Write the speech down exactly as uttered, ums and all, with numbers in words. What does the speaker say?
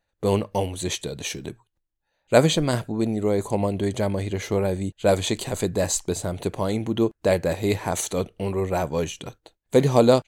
به اون آموزش داده شده بود. روش محبوب نیروهای کماندوی جماهیر شوروی روش کف دست به سمت پایین بود و در دهه هفتاد اون رو رواج داد. ولی حالا